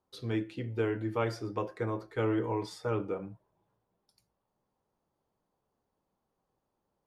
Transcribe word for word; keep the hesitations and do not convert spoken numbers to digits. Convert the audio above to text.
may keep their devices but cannot carry or sell them.